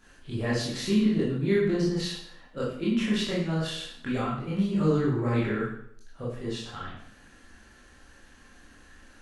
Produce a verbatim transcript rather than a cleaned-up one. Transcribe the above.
He has succeeded in the mere business of interesting us beyond any other writer of his time.